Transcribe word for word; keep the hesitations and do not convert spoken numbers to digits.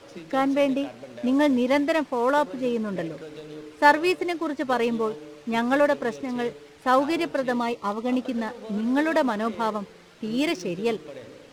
ക്കാൻ വേണ്ടി നിങ്ങൾ നിരന്തരം ഫോളോ അപ്പ് ചെയ്യുന്നുണ്ടല്ലോ. സർവീസിനെ കുറിച്ച് പറയുമ്പോൾ ഞങ്ങളുടെ പ്രശ്നങ്ങൾ സൗകര്യപ്രദമായി അവഗണിക്കുന്ന നിങ്ങളുടെ മനോഭാവം തീരെ ശരിയല്ല.